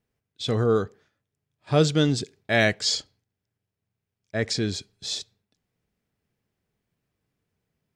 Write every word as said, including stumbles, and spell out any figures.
So her husband's ex, ex's